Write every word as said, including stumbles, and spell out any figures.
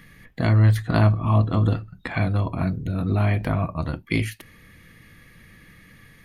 Divers climb out of the canoe and lie down on the beach.